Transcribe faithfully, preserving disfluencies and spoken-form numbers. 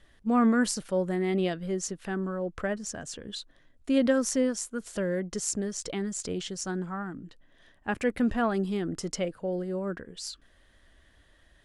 more merciful than any of his ephemeral predecessors. Theodosius the Third dismissed Anastasius unharmed, after compelling him to take holy orders.